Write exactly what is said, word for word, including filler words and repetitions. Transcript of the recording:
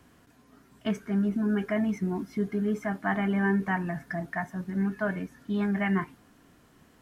Este mismo mecanismo se utiliza para levantar las carcasas de motores y engranajes.